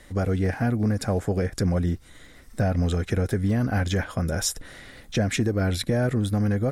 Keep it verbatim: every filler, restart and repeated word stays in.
برای هر گونه توافق احتمالی در مذاکرات وین ارجح خوانده است. جمشید برزگر، روزنامه‌نگار